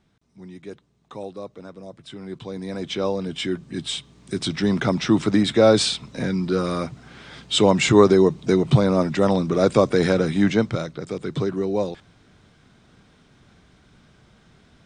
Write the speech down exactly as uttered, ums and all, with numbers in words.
When you get called up and have an opportunity to play in the N H L, and it's your it's it's a dream come true for these guys, and uh, so I'm sure they were they were playing on adrenaline. But I thought they had a huge impact. I thought they played real well.